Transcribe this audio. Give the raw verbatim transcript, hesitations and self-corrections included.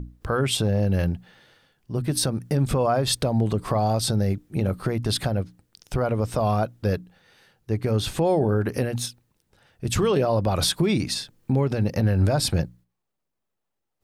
person and look at some info I've stumbled across, and they, you know, create this kind of thread of a thought that that goes forward, and it's it's really all about a squeeze more than an investment.